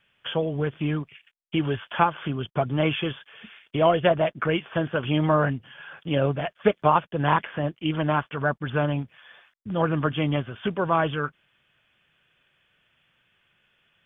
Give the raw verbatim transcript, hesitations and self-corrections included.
soul with you. He was tough. He was pugnacious. He always had that great sense of humor and, you know, that thick Boston accent, even after representing Northern Virginia as a supervisor.